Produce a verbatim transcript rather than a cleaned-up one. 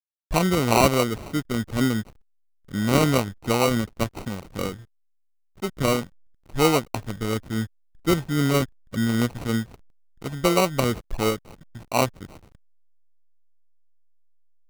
Pondered harder the superintendent, and murmur of joy and affection was heard. Cisco, full of affability, good humor, and munificence, was beloved by his poets and artists.